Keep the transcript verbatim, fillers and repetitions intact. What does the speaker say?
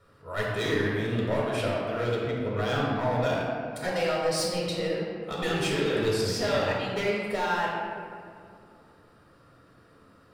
right there in the barbershop. There are other people around and all that. Are they all listening too? I mean, I'm sure they're listening. So, I mean, there you've got